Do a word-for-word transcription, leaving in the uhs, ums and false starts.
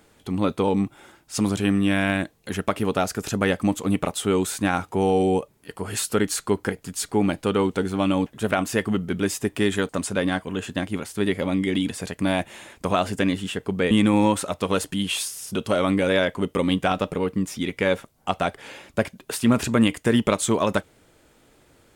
V tomhletom samozřejmě, že pak je otázka třeba, jak moc oni pracují s nějakou jako historicko-kritickou metodou takzvanou, že v rámci jakoby biblistiky, že tam se dají nějak odlišit nějaký vrstvy těch evangelií, kde se řekne, tohle asi ten Ježíš jakoby minus a tohle spíš do toho evangelia jakoby promítá ta prvotní církev a tak. Tak s tímhle třeba některý pracují, ale tak